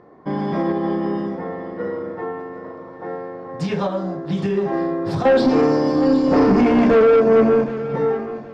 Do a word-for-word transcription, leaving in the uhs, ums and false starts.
Dira l'idée fragile